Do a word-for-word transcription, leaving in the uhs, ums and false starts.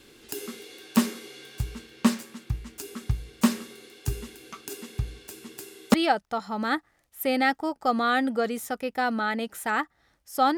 तहमा सेनाको कमान्ड गरिसकेका मानेकसा सन्